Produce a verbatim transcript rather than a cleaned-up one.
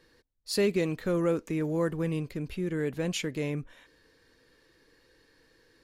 Sagan co-wrote the award-winning computer adventure game